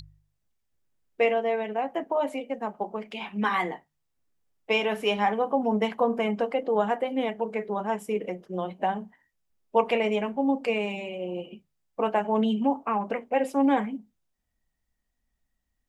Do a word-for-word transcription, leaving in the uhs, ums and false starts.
Pero de verdad te puedo decir que tampoco es que es mala. Pero si es algo como un descontento que tú vas a tener, porque tú vas a decir, "Esto no están", porque le dieron como que protagonismo a otros personajes